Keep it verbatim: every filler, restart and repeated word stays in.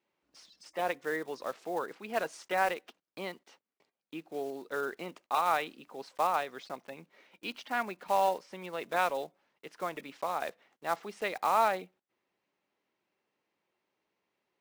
static variables are for. If we had a static int equal, or int I equals five or something, each time we call simulate battle, it's going to be five. Now if we say I